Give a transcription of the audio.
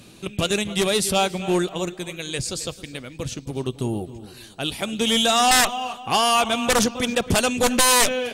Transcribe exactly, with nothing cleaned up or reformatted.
പതിനഞ്ച് വയസ്സാകുമ്പോൾ അവർക്ക് നിങ്ങൾ എസ് എസ് എഫിന്റെ മെമ്പർഷിപ്പ് കൊടുത്തു. അൽഹംദുലില്ലാഹ്, ആ മെമ്പർഷിപ്പിന്റെ ഫലം കൊണ്ട്